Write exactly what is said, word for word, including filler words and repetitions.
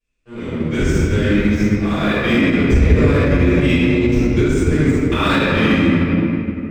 This thing's I D.